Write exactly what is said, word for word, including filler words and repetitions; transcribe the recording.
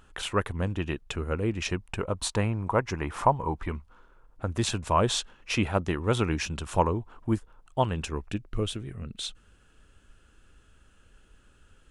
recommended it to her ladyship to abstain gradually from opium, and this advice she had the resolution to follow with uninterrupted perseverance.